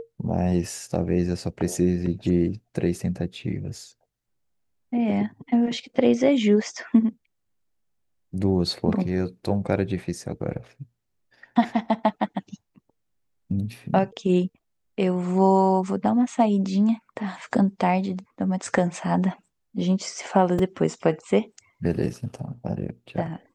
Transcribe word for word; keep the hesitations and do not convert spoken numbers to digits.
mas talvez eu só precise de três tentativas. É, eu acho que três é justo. Duas, porque Bom, eu tô um cara difícil agora. Enfim. ok. Eu vou, vou dar uma saidinha, tá ficando tarde, dar uma descansada. A gente se fala depois, pode ser? Beleza, então. Valeu. Tchau. Tá.